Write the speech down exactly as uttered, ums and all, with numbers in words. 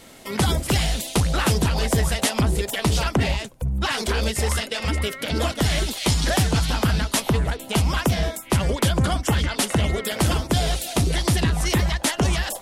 Don't scared. Long time we say them must sip them champagne. Long time we say them must sip them cocaine. Hey, Rasta man a come to right them again. Now who them come try and me say who them come there. Things in a see I tell you yes.